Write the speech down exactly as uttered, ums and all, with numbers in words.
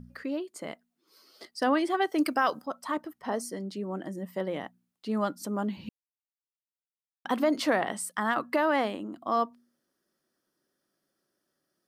create it. So I want you to have a think about what type of person do you want as an affiliate? Do you want someone who's adventurous and outgoing, or